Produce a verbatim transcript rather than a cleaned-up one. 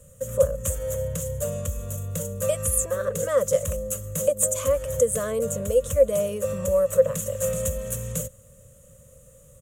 floats. It's not magic. It's tech designed to make your day more productive.